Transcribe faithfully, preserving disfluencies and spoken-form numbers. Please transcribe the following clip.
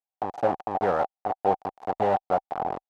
from Central Europe, imported from here for